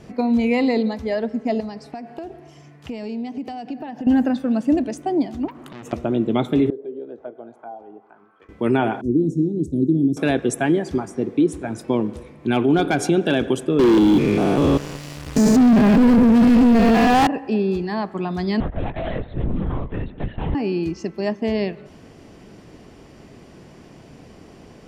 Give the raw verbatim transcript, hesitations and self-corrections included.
Con Miguel, el maquillador oficial de Max Factor, que hoy me ha citado aquí para hacer una transformación de pestañas, ¿no? Exactamente, más feliz estoy yo de estar con esta belleza. Pues nada, os voy a enseñar nuestra última máscara de pestañas, Masterpiece Transform. En alguna ocasión te la he puesto y... y nada, por la mañana y se puede hacer